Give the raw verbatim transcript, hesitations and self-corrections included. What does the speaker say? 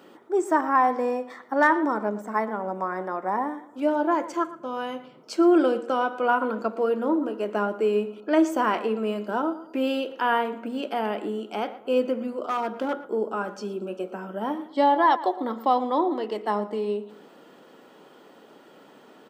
Bisa hai alang mò rầm sai nòng là mòi nào ra. Do ra chắc tôi chú lùi tôi plong nòng cà bôi nốt mấy cái tàu tì lấy xài email có b i b r e at a w r dot org mấy cái tàu ra. Do ra cúc nòng phong nốt mấy cái tàu tì